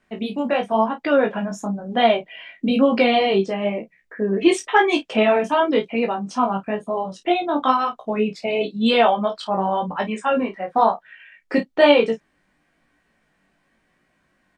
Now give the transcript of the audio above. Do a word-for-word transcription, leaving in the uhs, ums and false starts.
미국에서 학교를 다녔었는데, 미국에 이제 그 히스파닉 계열 사람들이 되게 많잖아. 그래서 스페인어가 거의 제이의 언어처럼 많이 사용이 돼서, 그때 이제